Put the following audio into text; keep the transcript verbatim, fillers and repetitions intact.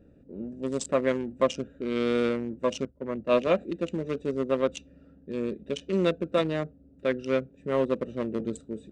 zostawiam w waszych, w waszych komentarzach i też możecie zadawać też inne pytania, także śmiało zapraszam do dyskusji.